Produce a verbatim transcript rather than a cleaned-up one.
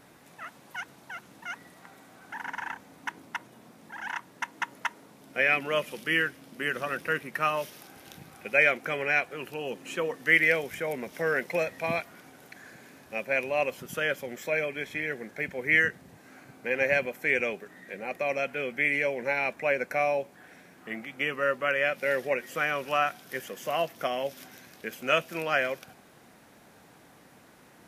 Hey, I'm Russell Beard, Beard Hunter Turkey Call. Today I'm coming out with a little short video showing my purring cluck pot. I've had a lot of success on sale this year. When people hear it, man, they have a fit over it. And I thought I'd do a video on how I play the call and give everybody out there what it sounds like. It's a soft call. It's nothing loud.